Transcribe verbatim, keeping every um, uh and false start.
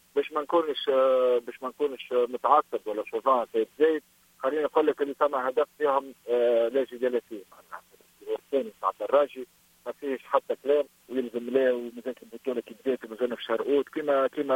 باش ما نكونش باش ما نكونش متعصب ولا شوفان في الزيت، خليني نقول لك اللي ثم هدف فيهم لا جدال فيه. معناها الثاني تاع الدراجي ما فيش حتى كلام، ويلزم لا ومازال البطوله كي بدات ومازال في شهر اوت كيما كيما